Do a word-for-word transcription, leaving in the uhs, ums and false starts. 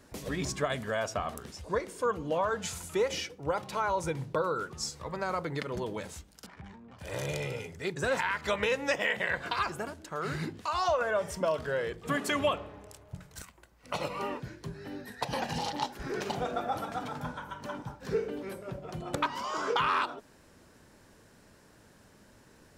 Freeze-dried grasshoppers. Great for large fish, reptiles, and birds. Open that up and give it a little whiff. Dang, they Is that pack them in there. Is that a turd? Oh, they don't smell great. Three, two, one.